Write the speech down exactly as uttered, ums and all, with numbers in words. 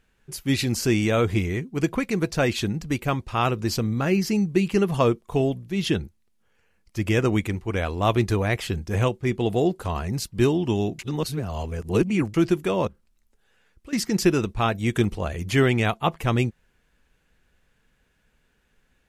It's Vision C E O here with a quick invitation to become part of this amazing beacon of hope called Vision. Together we can put our love into action to help people of all kinds build or live the truth of God. Please consider the part you can play during our upcoming